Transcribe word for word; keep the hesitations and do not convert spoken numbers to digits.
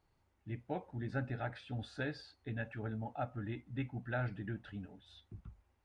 L'époque où les interactions cessent est naturellement appelée découplage des neutrinos.